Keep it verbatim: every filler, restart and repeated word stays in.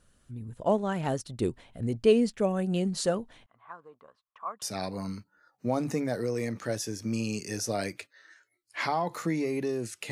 I mean, with all I has to do, and the days drawing in so, and how they does charge this album, one thing that really impresses me is like how creative can